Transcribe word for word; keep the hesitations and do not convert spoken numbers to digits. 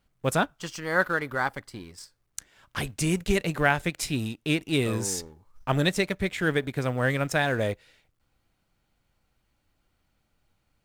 What's that? Just generic or any graphic tees? I did get a graphic tee. It is... Oh. I'm going to take a picture of it because I'm wearing it on Saturday.